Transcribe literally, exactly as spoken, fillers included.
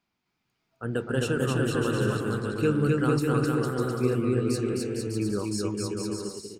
Under pressure from Kilmer Transfer Atmosphere University, New York City.